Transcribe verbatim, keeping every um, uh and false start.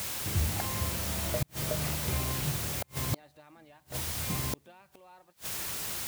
Ya sudah aman ya. Sudah keluar